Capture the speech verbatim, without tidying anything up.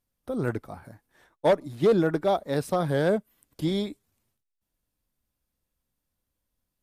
तो लड़का है, और ये लड़का ऐसा है कि